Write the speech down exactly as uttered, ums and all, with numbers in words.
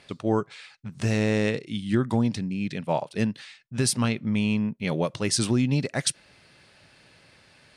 support that you're going to need involved. And this might mean, you know, what places will you need experts?